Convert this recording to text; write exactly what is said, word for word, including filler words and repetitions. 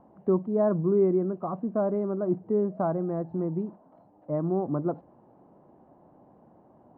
क्योंकि यार blue area में काफ़ी सारे मतलब इतने सारे मैच में भी एमओ मतलब